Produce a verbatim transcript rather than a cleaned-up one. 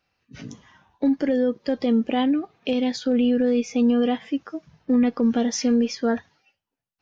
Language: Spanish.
Un producto temprano era su libro de diseño gráfico, "Una comparación visual".